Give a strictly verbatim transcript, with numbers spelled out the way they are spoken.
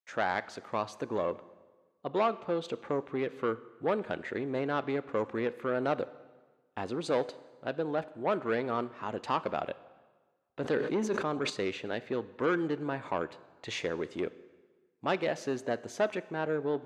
tracks across the globe, a blog post appropriate for one country may not be appropriate for another. As a result, I've been left wondering on how to talk about it. But there is a conversation I feel burdened in my heart to share with you. My guess is that the subject matter will